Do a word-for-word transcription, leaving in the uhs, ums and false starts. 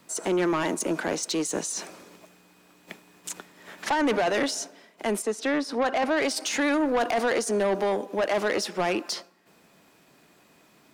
and your minds in Christ Jesus. Finally, brothers and sisters, whatever is true, whatever is noble, whatever is right,